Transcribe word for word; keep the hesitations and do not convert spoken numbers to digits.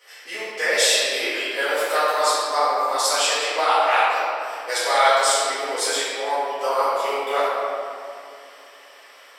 E o teste dele é não ficar com as, com uma sachinha de barata. E as baratas subindo, você com um algodão aqui, outro aqui.